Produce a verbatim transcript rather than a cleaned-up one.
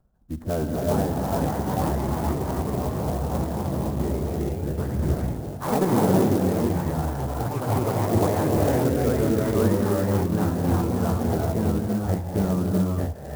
Because I